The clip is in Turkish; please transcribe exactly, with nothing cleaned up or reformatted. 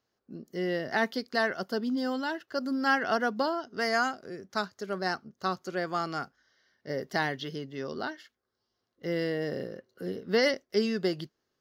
Eee, erkekler ata biniyorlar, kadınlar araba veya, eee, taht-ı taht-ı-revana, eee, tercih ediyorlar. Eee, eee, ve Eyüp'e git